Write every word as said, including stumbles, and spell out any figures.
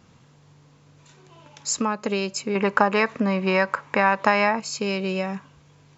смотреть великолепный век пятая серия